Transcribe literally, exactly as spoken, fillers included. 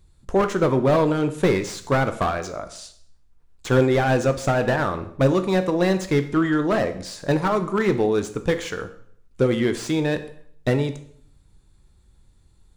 Portrait of a well-known face gratifies us. Turn the eyes upside down by looking at the landscape through your legs, and how agreeable is the picture, though you have seen it any